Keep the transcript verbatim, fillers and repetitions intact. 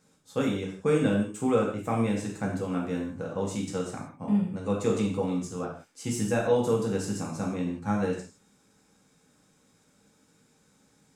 所以辉能除了一方面是看中那边的欧系车厂、哦嗯、能够就近供应之外，其实在欧洲这个市场上面，它的